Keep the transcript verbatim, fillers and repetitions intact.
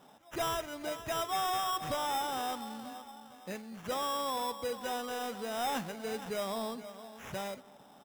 گرم جوابم امضا بزن از اهل جان سر